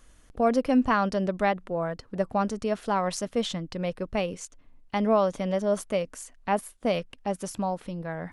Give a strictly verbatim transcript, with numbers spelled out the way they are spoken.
Pour the compound on the breadboard with a quantity of flour sufficient to make a paste, and roll it in little sticks as thick as the small finger.